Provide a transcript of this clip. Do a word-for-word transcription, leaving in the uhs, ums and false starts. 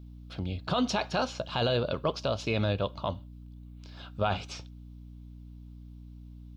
from you. Contact us at hello at rockstar c m o dot com. Right.